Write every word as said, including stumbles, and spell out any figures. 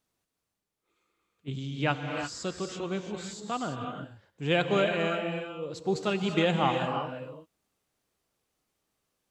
Jak se to člověku stane? Že jako je, je, spousta lidí běhá.